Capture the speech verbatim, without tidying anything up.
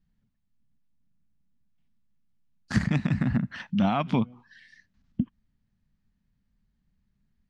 Dá, pô.